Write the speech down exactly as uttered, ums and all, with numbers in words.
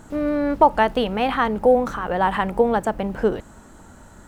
อืมปกติไม่ทานกุ้งค่ะเวลาทานกุ้งแล้วจะเป็นผื่น